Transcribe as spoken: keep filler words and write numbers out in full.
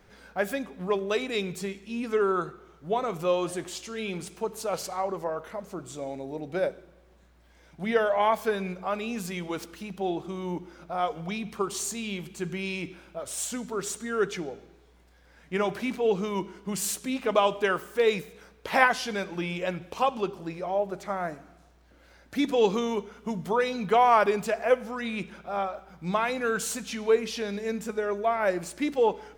I think relating to either one of those extremes puts us out of our comfort zone a little bit. We are often uneasy with people who uh, we perceive to be uh, super spiritual. You know, people who, who speak about their faith passionately and publicly all the time. People who, who bring God into every uh, minor situation into their lives. People,